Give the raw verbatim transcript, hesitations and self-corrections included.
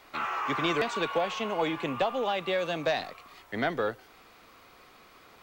You can either answer the question or you can double I dare them back. Remember,